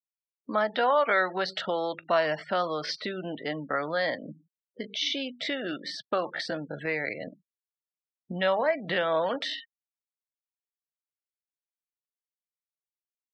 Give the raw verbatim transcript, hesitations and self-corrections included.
My daughter was told by a fellow student in Berlin that she too spoke some Bavarian. No, I don't.